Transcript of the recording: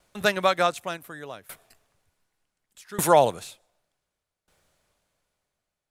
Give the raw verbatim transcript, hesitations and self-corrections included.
One thing about God's plan for your life. It's true for all of us.